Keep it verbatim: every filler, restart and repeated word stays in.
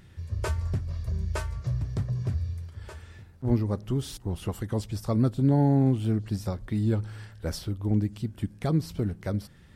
Bonjour à tous. Bon, sur Fréquence Mistral maintenant, j'ai le plaisir d'accueillir la seconde équipe du C A M S P, le C A M S